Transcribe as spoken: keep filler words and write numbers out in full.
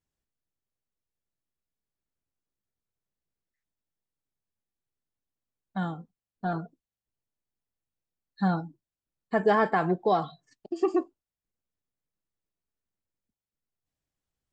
嗯嗯嗯，他知道他打不过。